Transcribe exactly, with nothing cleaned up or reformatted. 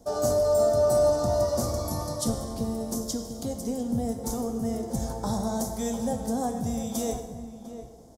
चुपके चुपके दिल में तूने आग लगा दी।